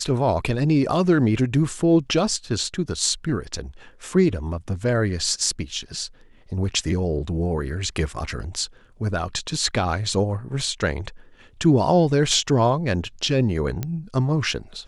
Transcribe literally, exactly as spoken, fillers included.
Least of all can any other meter do full justice to the spirit and freedom of the various speeches, in which the old warriors give utterance, without disguise or restraint, to all their strong and genuine emotions.